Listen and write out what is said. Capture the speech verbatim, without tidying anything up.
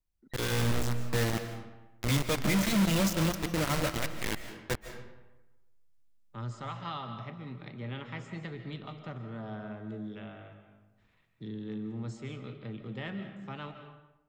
مين طب مين في ممثل مصري كده علق معاك؟ انا الصراحه بحب، يعني انا حاسس ان انت بتميل اكتر آه، لل للممثلين القدام، فانا